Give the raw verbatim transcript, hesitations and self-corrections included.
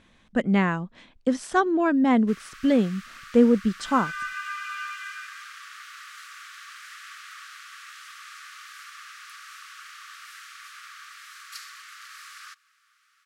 But now, if some more men would spling, they would be taught.